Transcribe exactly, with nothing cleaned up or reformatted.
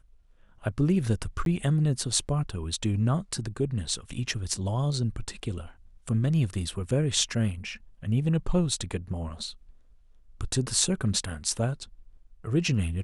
I believe that the preeminence of Sparta was due not to the goodness of each of its laws in particular, for many of these were very strange and even opposed to good morals, but to the circumstance that, originated